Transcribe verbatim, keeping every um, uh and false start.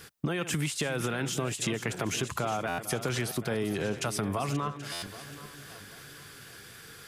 No i oczywiście zręczność i jakaś tam szybka reakcja też jest tutaj czasem ważna.